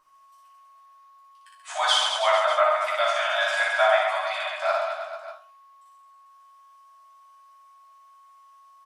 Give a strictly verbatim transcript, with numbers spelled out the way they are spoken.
Fue su cuarta participación en el certamen continental.